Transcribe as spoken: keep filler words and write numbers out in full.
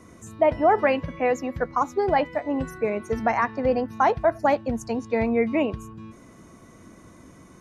that your brain prepares you for possibly life-threatening experiences by activating fight or flight instincts during your dreams.